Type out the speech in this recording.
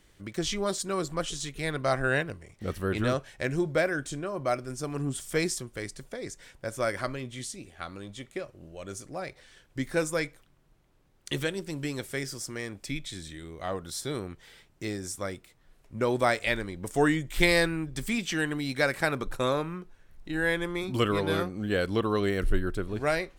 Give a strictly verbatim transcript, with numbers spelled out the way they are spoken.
Because she wants to know as much as she can about her enemy. That's very you true. Know? And who better to know about it than someone who's faced him face to face? That's like, how many did you see? How many did you kill? What is it like? Because, like, if anything being a faceless man teaches you, I would assume, is, like, know thy enemy. Before you can defeat your enemy, you got to kind of become your enemy. Literally, you know? Yeah, literally and figuratively. Right?